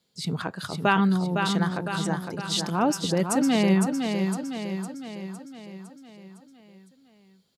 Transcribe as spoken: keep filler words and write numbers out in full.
זה אחר כך עברנו, בשנה אחר כך חזרתי לשטראוס, ובעצם